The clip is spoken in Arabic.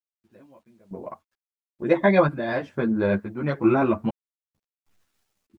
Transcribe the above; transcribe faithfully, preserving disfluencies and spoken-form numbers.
بتلاقيهم واقفين جنب بعض. ودي حاجة ما تلاقيهاش في ال في الدنيا كلّها إلا في مصر.